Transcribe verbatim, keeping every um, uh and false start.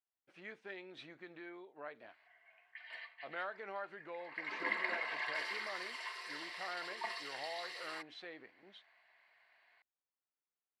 A few things you can do right now. American Hartford Gold can show you how to protect your money, your retirement, your hard-earned savings.